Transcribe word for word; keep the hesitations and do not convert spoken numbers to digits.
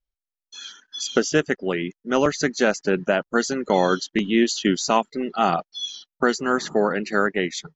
Specifically, Miller suggested that prison guards be used to "soften up" prisoners for interrogation.